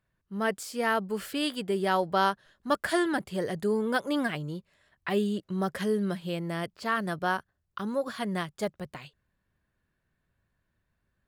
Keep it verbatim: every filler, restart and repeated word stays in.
ꯃꯠꯁ꯭ꯌ ꯕꯨꯐꯦꯒꯤꯗ ꯌꯥꯎꯕ ꯃꯈꯜ ꯃꯊꯦꯜ ꯑꯗꯨ ꯉꯛꯅꯤꯉꯥꯏꯅꯤ ꯫ ꯑꯩ ꯃꯈꯜ ꯍꯦꯟꯅ ꯆꯥꯅꯕ ꯑꯃꯨꯛ ꯍꯟꯅ ꯆꯠꯄ ꯇꯥꯏ ꯫